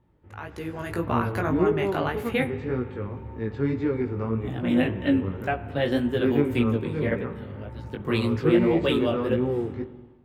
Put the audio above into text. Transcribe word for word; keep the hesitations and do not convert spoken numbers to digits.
I do want to go back and I want to make a life here. Yeah, I mean, and, and that plays into the whole theme that we hear about the brain drain or what we want.